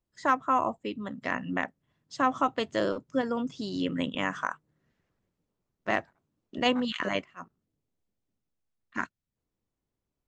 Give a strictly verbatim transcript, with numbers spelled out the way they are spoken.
ชอบเข้าออฟฟิศเหมือนกันแบบชอบเข้าไปเจอเพื่อนร่วมทีมอะไรเงี้ยค่ะแบบได้มีอะไรทำค่ะ